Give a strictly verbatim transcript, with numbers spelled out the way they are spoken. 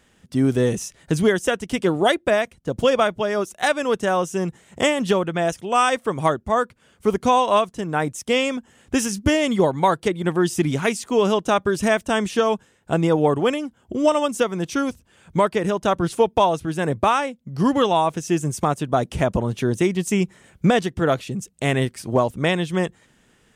do this, as we are set to kick it right back to play-by-play hosts Evan Witalison and Joe Damask live from Hart Park for the call of tonight's game. This has been your Marquette University High School Hilltoppers halftime show on the award-winning one oh one point seven The Truth. Marquette Hilltoppers football is presented by Gruber Law Offices and sponsored by Capital Insurance Agency, Magic Productions, Annex Wealth Management.